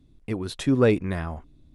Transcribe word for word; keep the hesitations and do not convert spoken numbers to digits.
It was too late now.